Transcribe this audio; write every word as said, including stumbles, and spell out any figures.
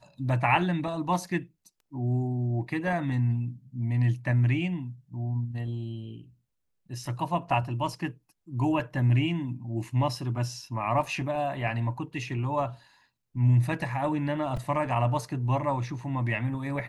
بتعلم بقى الباسكت وكده من من التمرين ومن ال- الثقافة بتاعت الباسكت جوه التمرين وفي مصر. بس ما اعرفش بقى يعني، ما كنتش اللي هو منفتح قوي ان انا اتفرج على باسكت بره واشوف هما بيعملوا ايه